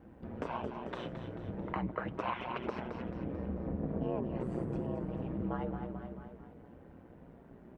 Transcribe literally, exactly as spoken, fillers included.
Take and protect. You're stealing my